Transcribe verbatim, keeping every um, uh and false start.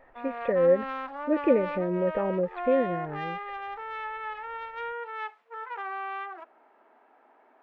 She stirred, looking at him with almost fear in her eyes.